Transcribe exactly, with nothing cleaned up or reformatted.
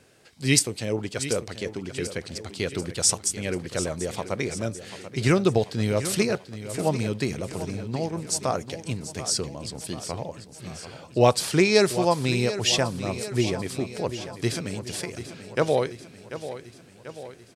Visst, de kan göra olika stödpaket, olika utvecklingspaket, olika satsningar i olika länder, jag fattar det. Men i grund och botten är ju att fler får vara med och dela på den enormt starka intäktssumman som FIFA har. Och att fler får vara med och känna V M i fotboll, det är för mig inte fel. Jag var, jag var, jag var